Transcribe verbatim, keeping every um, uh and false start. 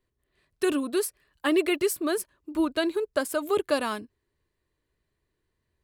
تہٕ روٗدس انہِ گٔٹس منٛز بھوٗتن ہُنٛد تصور کران۔